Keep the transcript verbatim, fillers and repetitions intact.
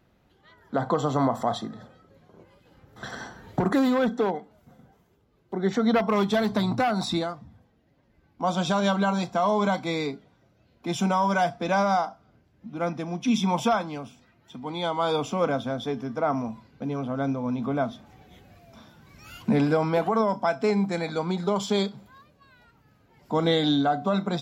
las cosas son más fáciles. ¿Por qué digo esto? Porque yo quiero aprovechar esta instancia, más allá de hablar de esta obra que, que es una obra esperada durante muchísimos años. Se ponía más de dos horas a hacer este tramo, veníamos hablando con Nicolás. En el, me acuerdo patente en el dos mil doce con el actual presidente